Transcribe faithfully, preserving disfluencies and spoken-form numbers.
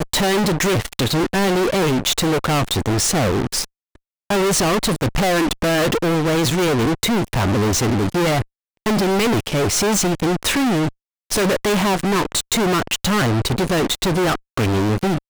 turned adrift at an early age to look after themselves, a result of the parent bird always rearing two families in the year, and in many cases even three, so that they have not too much time to devote to the upbringing of each.